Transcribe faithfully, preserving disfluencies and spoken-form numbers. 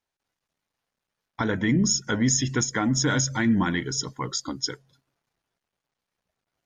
Allerdings erwies sich das Ganze als einmaliges Erfolgskonzept.